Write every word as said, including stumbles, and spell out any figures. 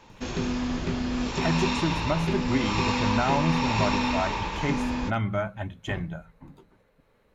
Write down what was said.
Adjectives must agree that the nouns will modify in case, number, and gender.